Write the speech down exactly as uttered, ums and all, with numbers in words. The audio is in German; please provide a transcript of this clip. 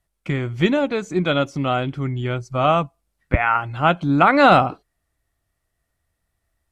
Gewinner des internationalen Turniers war Bernhard Langer.